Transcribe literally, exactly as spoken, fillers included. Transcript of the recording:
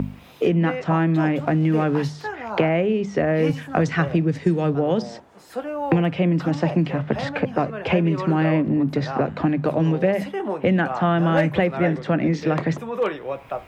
In that time, I, I knew I was gay, so I was happy with who I was. When I came into my second cap, I just like came into my own and just like kind of got on with it. In that time, I played for the under twenties, like I